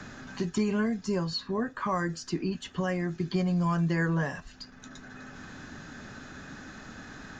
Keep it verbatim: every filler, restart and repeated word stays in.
The dealer deals four cards to each player beginning on their left.